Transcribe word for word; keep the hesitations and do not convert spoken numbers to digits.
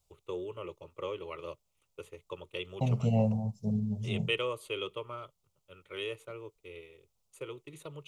gustó uno, lo compró y lo guardó. Entonces como que hay mucho más. Entiendo, sí, Eh, sí. pero se lo toma, en realidad es algo que se lo utiliza mucho